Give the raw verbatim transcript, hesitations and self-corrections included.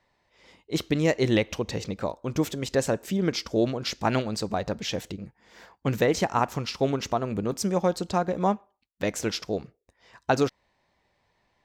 Ich bin ja Elektrotechniker und durfte mich deshalb viel mit Strom und Spannung und so weiter beschäftigen. Und welche Art von Strom und Spannung benutzen wir heutzutage immer? Wechselstrom. Also